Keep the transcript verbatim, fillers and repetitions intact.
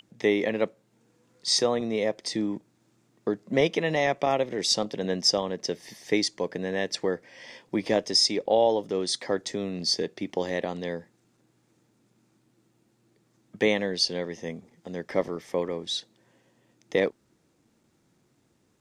they ended up selling the app to, or making an app out of it or something, and then selling it to Facebook, and then that's where we got to see all of those cartoons that people had on their banners and everything, on their cover photos. That